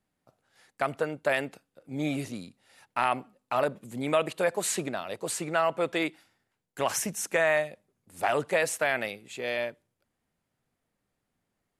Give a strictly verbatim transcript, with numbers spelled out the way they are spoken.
kam ten trend míří. A, ale vnímal bych to jako signál, jako signál pro ty klasické velké strany, že